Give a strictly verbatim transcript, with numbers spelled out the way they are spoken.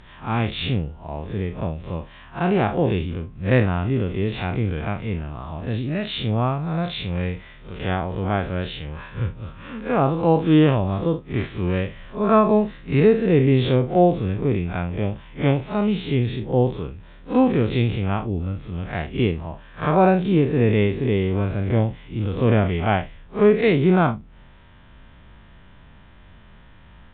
爱唱吼，这个讲说，啊你也学会就免啦，你就会唱，你就会当应啦嘛吼。但是因咧唱啊，啊唱诶，就听我都歹出来唱。你若是古锥诶吼，嘛做艺术诶，我感觉讲，伫咧这个面相保存诶过程当中，用啥物形式保存？拄着亲像啊，有门怎么改变吼？啊，我咱记诶这个这个袁山乡，伊就做了袂歹，所以这囡仔。